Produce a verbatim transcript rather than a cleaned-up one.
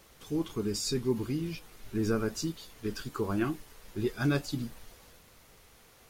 Entre autres les Ségobriges, les Avatiques, les Trichoriens, les Anatyli.